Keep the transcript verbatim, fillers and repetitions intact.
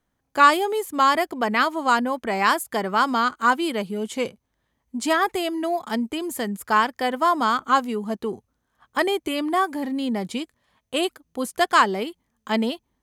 કાયમી સ્મારક બનાવવાનો પ્રયાસ કરવામાં આવી રહ્યો છે, જ્યાં તેમનું અંતિમ સંસ્કાર કરવામાં આવ્યું હતું અને તેમના ઘરની નજીક એક પુસ્તકાલય અને